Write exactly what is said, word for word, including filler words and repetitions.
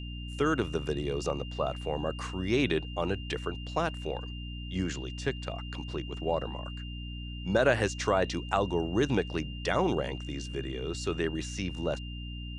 a third of the videos on the platform are created on a different platform, usually TikTok, complete with watermark. Meta has tried to algorithmically downrank these videos so they receive less